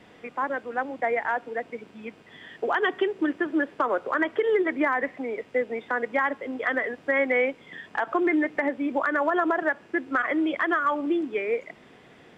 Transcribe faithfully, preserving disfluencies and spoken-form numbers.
بيتعرضوا لمضايقات ولتهديد، وانا كنت ملتزمه الصمت، وانا كل اللي بيعرفني استاذ نيشان بيعرف اني انا انسانه قمه من التهذيب، وانا ولا مره بسب، مع اني انا عونيه